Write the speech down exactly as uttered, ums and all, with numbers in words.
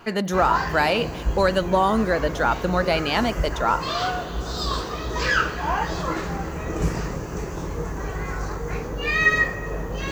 the drop, right? Or the longer the drop, the more dynamic the drop.